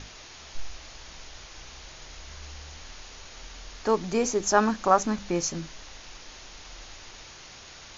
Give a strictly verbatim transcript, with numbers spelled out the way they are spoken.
топ десять самых классных песен